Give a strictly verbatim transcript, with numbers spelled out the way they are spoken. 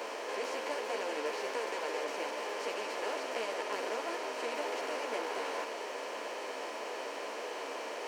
Física de la Universitat de València. Segueix-nos en arroba Fira Experimental.